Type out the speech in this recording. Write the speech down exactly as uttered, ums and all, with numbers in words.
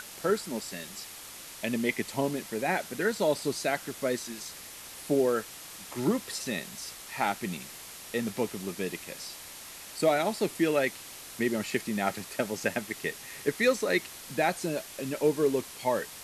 personal sins and to make atonement for that. But there's also sacrifices for group sins happening in the book of Leviticus. So I also feel like, maybe I'm shifting now to devil's advocate, it feels like that's a, an overlooked part